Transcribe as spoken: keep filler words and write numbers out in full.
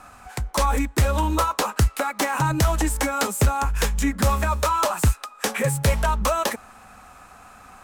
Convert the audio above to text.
Corre pelo mapa, que a guerra não descansa. De Grove a balas, respeita a banca.